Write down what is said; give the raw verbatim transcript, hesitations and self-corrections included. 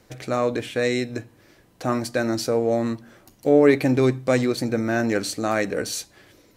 cloud, the shade, tungsten and so on, or you can do it by using the manual sliders.